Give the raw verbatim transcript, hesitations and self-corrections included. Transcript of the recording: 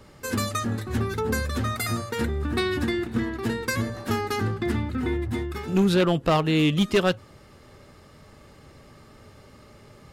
Nous allons parler littérature.